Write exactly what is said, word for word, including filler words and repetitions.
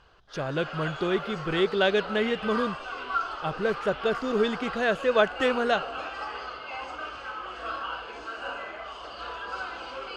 चालक म्हणतोय की ब्रेक लागत नाहीयेत म्हणून. आपला चक्काचूर होईल की काय असे वाटतेय मला.